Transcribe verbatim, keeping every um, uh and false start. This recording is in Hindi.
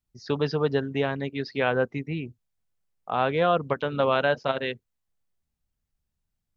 सुबह सुबह जल्दी आने की उसकी आदत ही थी। आ गया और बटन दबा रहा है सारे।